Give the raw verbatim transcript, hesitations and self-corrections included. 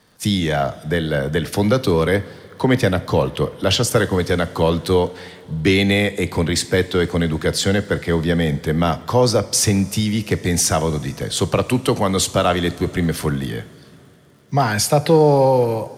zia del, del fondatore, come ti hanno accolto? Lascia stare come ti hanno accolto bene e con rispetto e con educazione, perché ovviamente, ma cosa sentivi che pensavano di te, soprattutto quando sparavi le tue prime follie? Ma è stato